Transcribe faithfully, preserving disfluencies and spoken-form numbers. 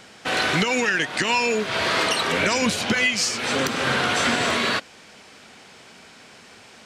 Nowhere to go, no space.